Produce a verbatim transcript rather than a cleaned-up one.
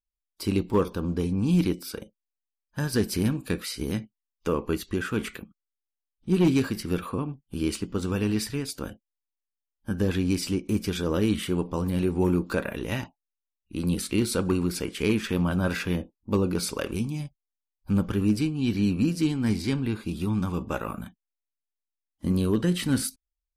телепортом до Нирицы, а затем, как все, топать пешочком. Или ехать верхом, если позволяли средства. Даже если эти желающие выполняли волю короля и несли с собой высочайшее монаршее благословение на проведение ревизии на землях юного барона. Неудачно